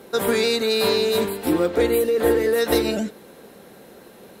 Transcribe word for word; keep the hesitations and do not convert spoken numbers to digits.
Pretty, you a pretty little little thing.